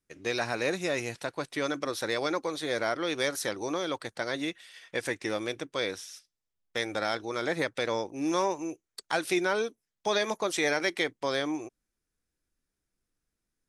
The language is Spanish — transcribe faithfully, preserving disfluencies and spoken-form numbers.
de las alergias y estas cuestiones, pero sería bueno considerarlo y ver si alguno de los que están allí efectivamente pues tendrá alguna alergia, pero no, mm, al final podemos considerar de que podemos